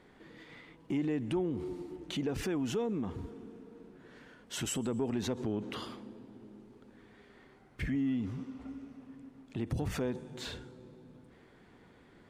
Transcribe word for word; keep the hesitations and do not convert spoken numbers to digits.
Et les dons qu'il a faits aux hommes, ce sont d'abord les apôtres, puis les prophètes,